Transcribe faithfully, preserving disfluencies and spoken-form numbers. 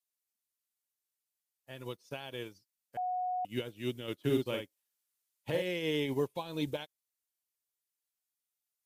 And what's sad is, you as you know too, it's like, hey, we're finally back.